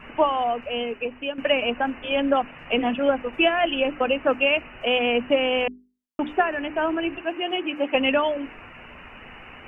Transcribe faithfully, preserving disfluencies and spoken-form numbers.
eh, que siempre están pidiendo en ayuda social, y es por eso que eh, se usaron estas dos manifestaciones y se generó un